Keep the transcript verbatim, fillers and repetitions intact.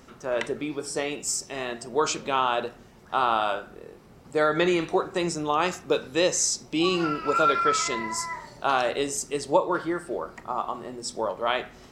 to, to be with saints and to worship God. Uh, there are many important things in life, but this, being with other Christians, uh, is, is what we're here for uh, in this world, right?